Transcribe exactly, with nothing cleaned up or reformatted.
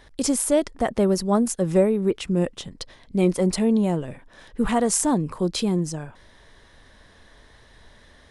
It is said that there was once a very rich merchant named Antoniello, who had a son called Cienzo.